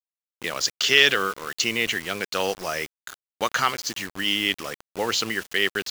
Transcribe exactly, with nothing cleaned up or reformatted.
you know, as a kid or, or a teenager, young adult, like, what comics did you read? Like, what were some of your favorites?